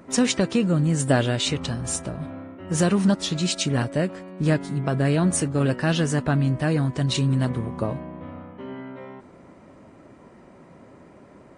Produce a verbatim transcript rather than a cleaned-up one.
Coś takiego nie zdarza się często. Zarówno trzydziestolatek, jak i badający go lekarze zapamiętają ten dzień na długo.